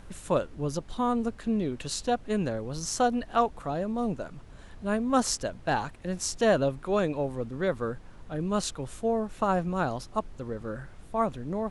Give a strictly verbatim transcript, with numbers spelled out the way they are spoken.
My foot was upon the canoe to step in there was a sudden outcry among them, and I must step back, and instead of going over the river, I must go four or five miles up the river, farther north.